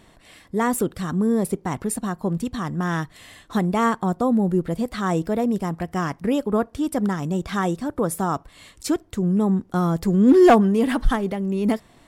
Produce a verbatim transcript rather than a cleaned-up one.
ล่าสุดค่ะเมื่อสิบแปดพฤษภาคมที่ผ่านมา Honda Automobile ประเทศไทยก็ได้มีการประกาศเรียกรถที่จำหน่ายในไทยเข้าตรวจสอบชุดถุงนมเอ่อถุงลมนิรภัยดังนี้นะ